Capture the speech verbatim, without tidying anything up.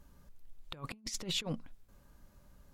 Dockingstation